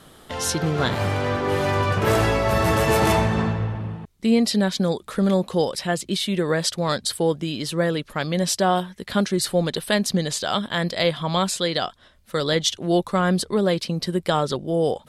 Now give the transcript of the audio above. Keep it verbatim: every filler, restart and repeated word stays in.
Sydney Lang. The International Criminal Court has issued arrest warrants for the Israeli Prime Minister, the country's former defence minister and a Hamas leader for alleged war crimes relating to the Gaza war.